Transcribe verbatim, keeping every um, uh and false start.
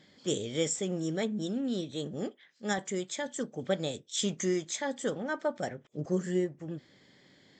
Tere sengima nini ring nga tu chazu kubane chi tu chazu nga papar guru bum